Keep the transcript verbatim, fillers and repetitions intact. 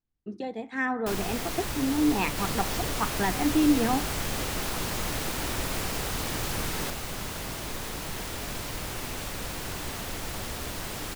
Chơi thể thao rồi thì em có thích nghe nhạc hoặc đọc sách hoặc là xem phim gì hông?